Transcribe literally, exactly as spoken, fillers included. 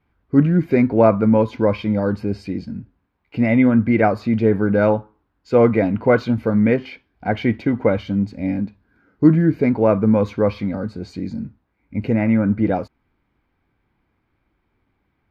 Who do you think will have the most rushing yards this season? Can anyone beat out C J Verdell? So again, question from Mitch, actually two questions, and who do you think will have the most rushing yards this season? And can anyone beat out